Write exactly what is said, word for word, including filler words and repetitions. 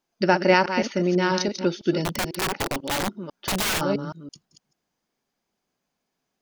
Dva krátké semináře pro studenty o tom, co dělám.